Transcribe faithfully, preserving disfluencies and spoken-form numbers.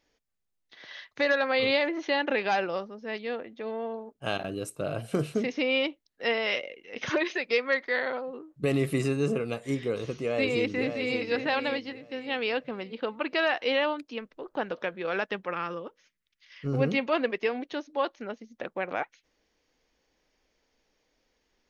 Pero la mayoría de veces eran regalos, o sea, yo, yo, Ah, ya está. sí, sí, eh, ¿cómo dice Gamer Girl? Beneficios de ser una e-girl, eso te iba a Sí, decir, te sí, iba a decir, sí, o sea, una vez yo tenía un amigo que me dijo, porque era, era un tiempo cuando cambió la temporada dos, hubo un Ujú. tiempo donde metieron muchos bots, no sé si te acuerdas.